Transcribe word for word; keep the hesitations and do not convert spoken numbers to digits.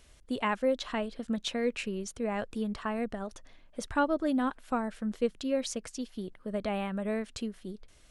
The average height of mature trees throughout the entire belt is probably not far from fifty or sixty feet with a diameter of two feet.